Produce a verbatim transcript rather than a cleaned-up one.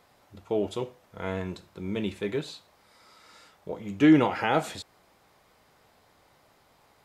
the portal and the minifigures. What you do not have is